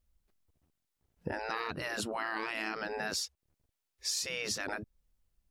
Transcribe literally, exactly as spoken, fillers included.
And that is where I am in this season.